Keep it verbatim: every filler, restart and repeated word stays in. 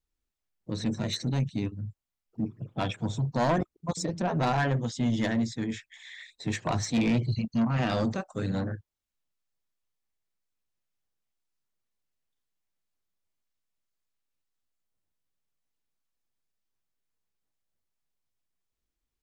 Você faz tudo aquilo. Faz consultório, você trabalha, você gere seus, seus pacientes, então é outra coisa, né?